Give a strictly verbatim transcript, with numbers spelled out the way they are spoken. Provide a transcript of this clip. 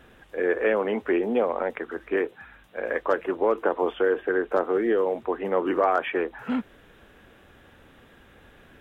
eh, è un impegno, anche perché eh, qualche volta posso essere stato io un pochino vivace